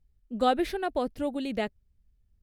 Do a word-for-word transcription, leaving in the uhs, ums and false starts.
গবেষণাপত্রগুলি দেখ